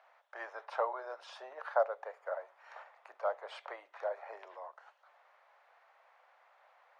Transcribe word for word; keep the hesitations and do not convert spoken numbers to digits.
Bydd y tywydd yn sych ar adegau gydag ysbeidiau heulog.